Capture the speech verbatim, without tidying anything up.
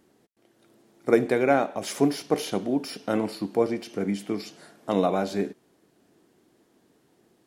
Reintegrar els fons percebuts en els supòsits previstos en la base.